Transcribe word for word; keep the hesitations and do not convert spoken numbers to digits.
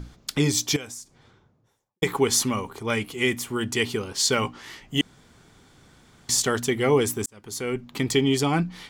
is just thick with smoke. Like, it's ridiculous. So you start to go as this episode continues on.